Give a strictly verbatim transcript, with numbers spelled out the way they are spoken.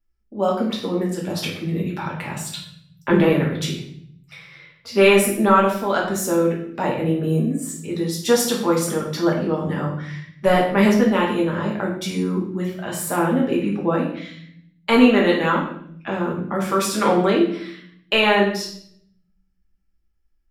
Welcome to the Women's Investor Community Podcast. I'm Diana Ritchie. Today is not a full episode by any means. It is just a voice note to let you all know that my husband Natty and I are due with a son, a baby boy, any minute now, um, our first and only. And